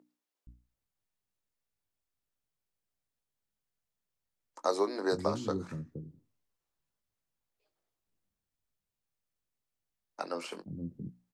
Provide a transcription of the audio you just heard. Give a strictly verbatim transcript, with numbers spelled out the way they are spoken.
اظن بيطلع الشجر. انا مش